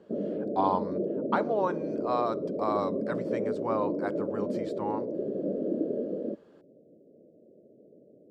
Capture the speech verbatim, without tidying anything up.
Um, I'm on uh, uh, everything as well at The Real T Storm.